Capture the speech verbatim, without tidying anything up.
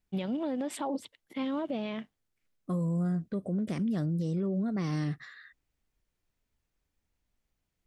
nhẫn lên nó sâu sắc sao á bà. Ừ, tôi cũng cảm nhận vậy luôn á bà.